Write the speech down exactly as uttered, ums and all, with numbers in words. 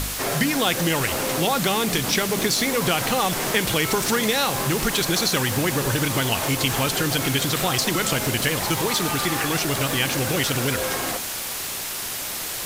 Be like Mary. Log on to Chumba Casino dot com and play for free now. No purchase necessary. Void where prohibited by law. eighteen plus terms and conditions apply. See website for details. The voice in the preceding commercial was not the actual voice of the winner.